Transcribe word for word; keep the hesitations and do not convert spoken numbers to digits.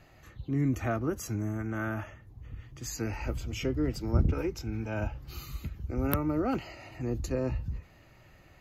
Nuun tablets, and then uh, just uh, have some sugar and some electrolytes, and uh, I went on my run. And it uh,